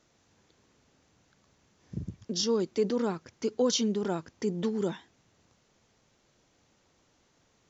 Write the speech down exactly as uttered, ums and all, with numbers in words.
джой ты дурак ты очень дурак ты дура